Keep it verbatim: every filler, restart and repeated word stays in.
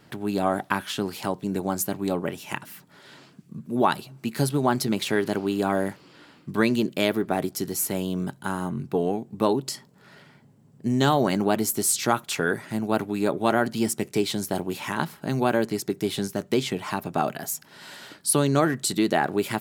we are actually helping the ones that we already have. Why? Because we want to make sure that we are bringing everybody to the same um, bo- boat, knowing what is the structure and what we are, what are the expectations that we have and what are the expectations that they should have about us. So in order to do that, we have